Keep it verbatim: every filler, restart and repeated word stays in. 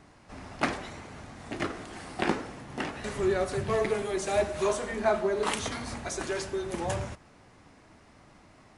For the outside part, we're going to go inside. Those of you who have weightlifting shoes, I suggest putting them on.